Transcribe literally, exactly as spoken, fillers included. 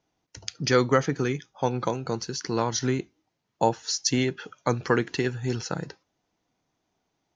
Geographically, Hong Kong consists largely of steep, unproductive hillside.